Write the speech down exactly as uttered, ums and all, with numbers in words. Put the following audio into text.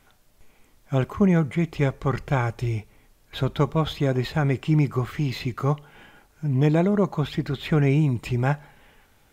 Alcuni oggetti apportati, sottoposti ad esame chimico-fisico, nella loro costituzione intima,